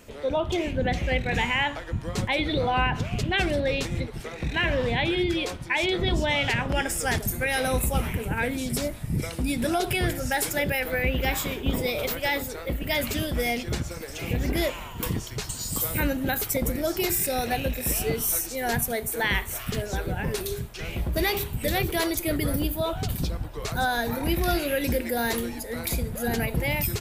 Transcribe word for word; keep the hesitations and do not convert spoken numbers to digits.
The Loken is the best sniper I have. I use it a lot. Not really. Not really. I use it. I use it when I want to flex. Very low form because I hardly use it. The Loken is the best sniper ever. You guys should use it. If you guys, if you guys do, then it's good. I'm not to the Loken, so that look is, is, you know, that's why it's last. The next, the next gun is gonna be the Weevil. Uh, the Weevil is a really good gun. You see the gun right there.